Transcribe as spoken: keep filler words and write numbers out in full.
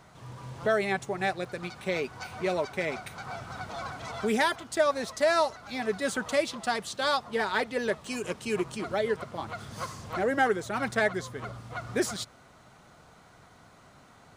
Marie Antoinette, let them eat cake, yellow cake. We have to tell this tale in a dissertation type style. Yeah, I did a cute, a cute, a cute, right here at the pond. Now remember this, I'm gonna tag this video. This is